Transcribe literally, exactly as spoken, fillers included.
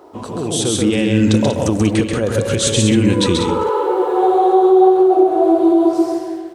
Also the end of the weaker prayer for Christian unity.